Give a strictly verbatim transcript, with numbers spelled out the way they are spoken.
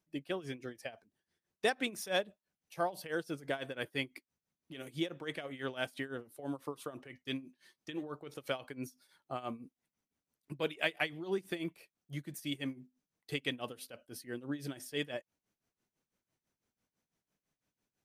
the Achilles injuries happen. That being said, Charles Harris is a guy that I think, you know, he had a breakout year last year, a former first round pick, didn't didn't work with the Falcons. Um, but I, I really think you could see him take another step this year. And the reason I say that